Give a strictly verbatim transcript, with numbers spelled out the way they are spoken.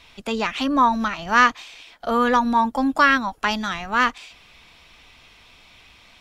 แต่อยากให้มองใหม่ว่าเออลองมองกว้างๆออกไปหน่อยว่า